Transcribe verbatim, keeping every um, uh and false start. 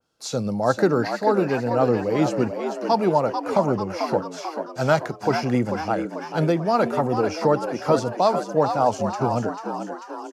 in the market or shorted it in other ways would probably want to cover those shorts, and that could push it even higher. And they'd want to cover those shorts because above four thousand two hundred,